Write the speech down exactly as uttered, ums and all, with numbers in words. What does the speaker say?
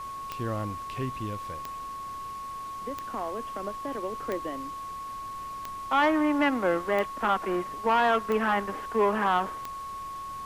here on K P F A. This call is from a federal prison. I remember red poppies wild behind the schoolhouse,